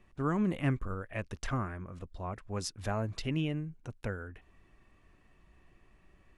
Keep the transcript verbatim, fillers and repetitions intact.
The Roman emperor at the time of the plot was Valentinian the Third.